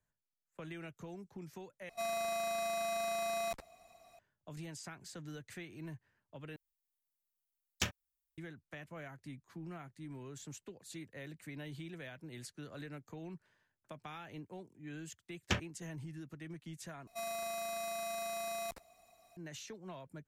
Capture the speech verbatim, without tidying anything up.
For Leonard Cohen kunne få af... Og fordi han sang så videre kvægende, og på den alligevel bad boy-agtige, crooner-agtige måde, som stort set alle kvinder i hele verden elskede. Og Leonard Cohen var bare en ung jødisk digter, indtil han hittede på det med gitaren. Nationer op med